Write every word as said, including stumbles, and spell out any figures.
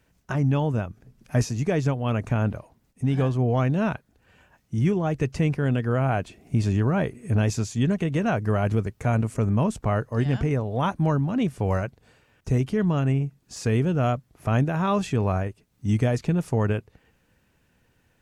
I know them. I said, you guys don't want a condo. And he goes, well, why not? You like to tinker in the garage. He says, you're right. And I says, so you're not going to get a garage with a condo for the most part, or you're yeah. going to pay a lot more money for it. Take your money, save it up, find the house you like. You guys can afford it.